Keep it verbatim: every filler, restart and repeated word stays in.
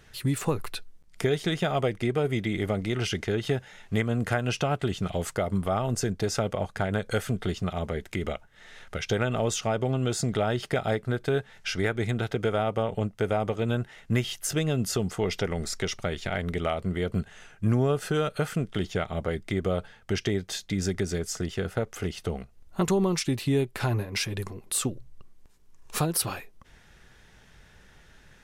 wie folgt. Kirchliche Arbeitgeber wie die evangelische Kirche nehmen keine staatlichen Aufgaben wahr und sind deshalb auch keine öffentlichen Arbeitgeber. Bei Stellenausschreibungen müssen gleich geeignete, schwerbehinderte Bewerber und Bewerberinnen nicht zwingend zum Vorstellungsgespräch eingeladen werden. Nur für öffentliche Arbeitgeber besteht diese gesetzliche Verpflichtung. Herrn Thormann steht hier keine Entschädigung zu. Fall zwei.